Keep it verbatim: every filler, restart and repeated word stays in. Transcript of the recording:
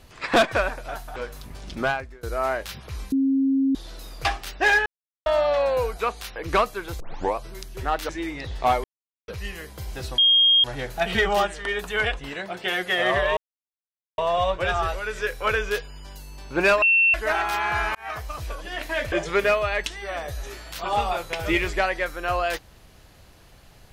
That's good. Mad good, alright. Oh, just Gunther just what? Not just eating it. Alright. This one right here. He wants me to do it. Teeter? Okay, okay. Oh, oh God. What is it? What is it? What is it? Vanilla extract. Yeah. It's vanilla extract. Oh, you just gotta get vanilla extract.